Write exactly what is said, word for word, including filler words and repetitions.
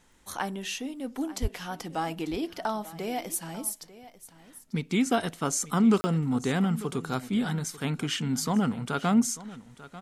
eine schöne bunte Karte beigelegt, auf der es heißt: Mit dieser etwas anderen modernen Fotografie eines fränkischen Sonnenuntergangs